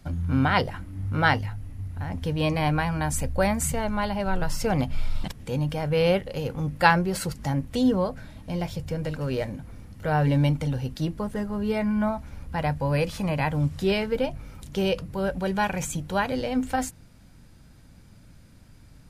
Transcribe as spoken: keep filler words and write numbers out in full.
mala, mala, ¿ah? que viene además en una secuencia de malas evaluaciones. Tiene que haber eh, un cambio sustantivo en la gestión del gobierno, probablemente en los equipos de gobierno, para poder generar un quiebre que vuelva a resituar el énfasis